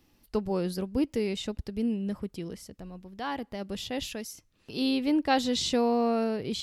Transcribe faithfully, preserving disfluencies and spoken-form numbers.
тобою зробити, що б тобі не хотілося, там, або вдарити, або ще щось. І він каже, що